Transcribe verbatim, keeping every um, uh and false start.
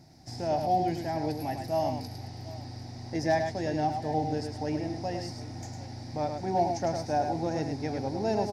The holders down with my thumb is actually enough to hold this plate in place, but we won't trust that. We'll go ahead and give it a little